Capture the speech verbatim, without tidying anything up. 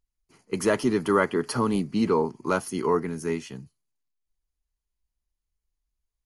Executive Director Tony Beadle left the organization.